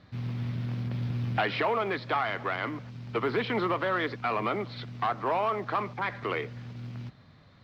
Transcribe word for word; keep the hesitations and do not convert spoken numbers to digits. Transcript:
As shown on this diagram, the positions of the various elements are drawn compactly